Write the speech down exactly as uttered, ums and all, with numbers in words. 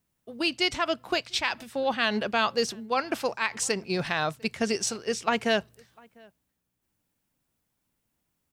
we did have a quick chat beforehand about this wonderful accent you have, because it's it's like a